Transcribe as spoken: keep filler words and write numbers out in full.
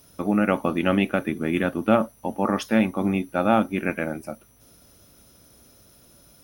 Eguneroko dinamikatik begiratuta, oporrostea inkognita da Agirrerentzat.